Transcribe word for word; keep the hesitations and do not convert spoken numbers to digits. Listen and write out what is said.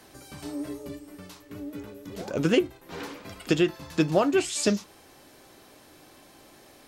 Did they... Did it... Did one just sim...